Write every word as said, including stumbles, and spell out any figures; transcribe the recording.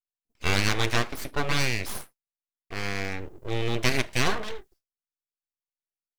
Aí a mandioca ficou mais. É, não, não derreteu, né?